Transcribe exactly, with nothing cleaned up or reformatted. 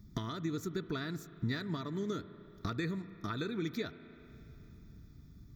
ആ ദിവസത്തെ പ്ലാൻസ് ഞാൻ മറന്നൂന്ന് അദ്ദേഹം അലറി വിളിക്കുക.